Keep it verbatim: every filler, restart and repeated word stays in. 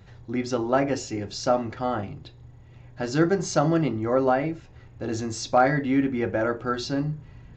leaves a legacy of some kind. Has there been someone in your life that has inspired you to be a better person?